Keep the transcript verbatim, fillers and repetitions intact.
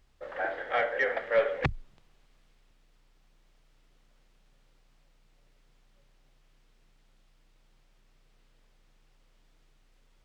I've given the president.